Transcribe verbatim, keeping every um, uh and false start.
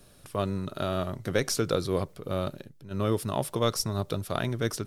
Wann äh, gewechselt, also hab, äh, bin in Neuhofen aufgewachsen und habe dann einen Verein gewechselt,